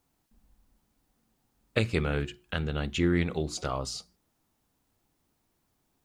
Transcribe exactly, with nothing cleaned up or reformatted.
Ekemode and the Nigerian All Stars.